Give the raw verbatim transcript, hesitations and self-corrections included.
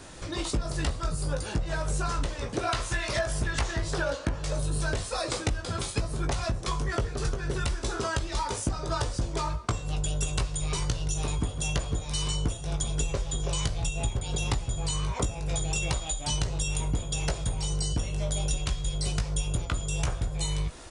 Nicht, dass ich wüsste, ihr habt Zahnweh, Platz C S-Geschichte. Das ist ein Zeichen, ihr müsst das begreifen. Guck mir bitte, bitte, bitte rein die Axt am Leichen machen.